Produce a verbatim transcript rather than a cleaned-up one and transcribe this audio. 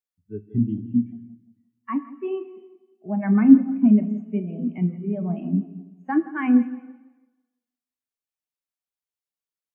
the pending future? I think when our mind is kind of spinning and reeling, sometimes